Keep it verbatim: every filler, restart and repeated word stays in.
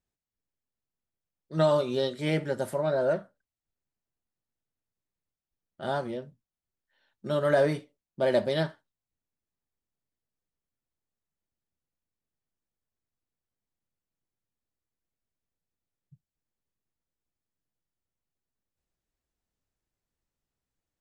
No, ¿y en qué plataforma la ver? Ah, bien. No, no la vi. ¿Vale la pena?